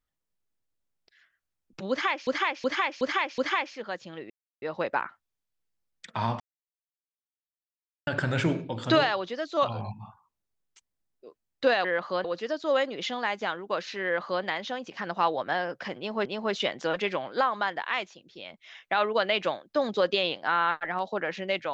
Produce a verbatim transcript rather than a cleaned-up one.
不太不太不太不太不太适合情侣约会吧？啊，那可能是我可能对，我觉得做。哦对，是和我觉得作为女生来讲，如果是和男生一起看的话，我们肯定会一定会选择这种浪漫的爱情片。然后如果那种动作电影啊，然后或者是那种